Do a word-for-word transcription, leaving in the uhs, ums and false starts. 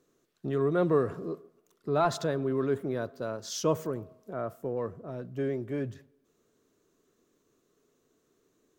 And you'll remember last time we were looking at uh, suffering uh, for uh, doing good.